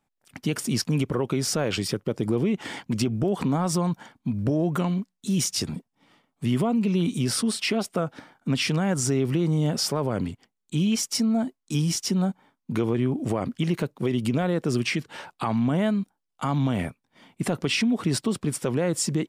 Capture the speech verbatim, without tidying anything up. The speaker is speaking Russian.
текст из книги пророка Исаии, шестьдесят пятой главы, где Бог назван Богом истины. В Евангелии Иисус часто начинает заявление словами «Истина, истина, говорю вам». Или, как в оригинале это звучит, «Амен, амен». Итак, почему Христос представляет себя